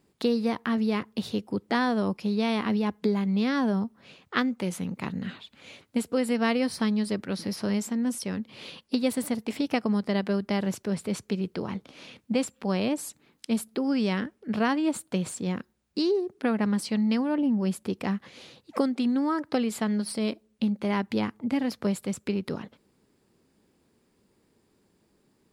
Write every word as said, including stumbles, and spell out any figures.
que ella había ejecutado, que ella había planeado antes de encarnar. Después de varios años de proceso de sanación, ella se certifica como terapeuta de respuesta espiritual. Después estudia radiestesia y programación neurolingüística y continúa actualizándose en terapia de respuesta espiritual.